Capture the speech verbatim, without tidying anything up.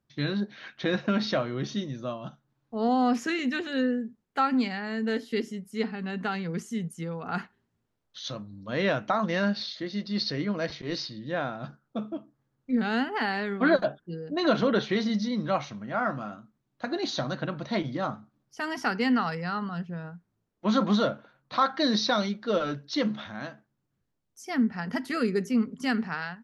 全是全是那种小游戏，你知道吗？哦，所以就是当年的学习机还能当游戏机玩。什么呀？当年学习机谁用来学习呀？原来如不是此，那个时候的学习机，你知道什么样吗？它跟你想的可能不太一样。像个小电脑一样吗？是不是不是，它更像一个键盘。键盘，它只有一个键键盘。